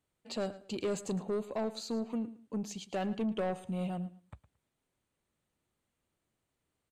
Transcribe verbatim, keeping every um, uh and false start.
die erst den Hof aufsuchen und sich dann dem Dorf nähern.